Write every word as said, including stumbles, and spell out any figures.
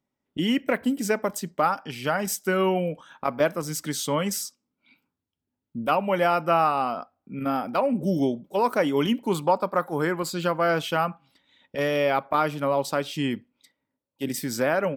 E para quem quiser participar, já estão abertas as inscrições. Dá uma olhada, na, dá um Google, coloca aí, Olímpicos Bota para Correr, você já vai achar é, a página lá, o site que eles fizeram.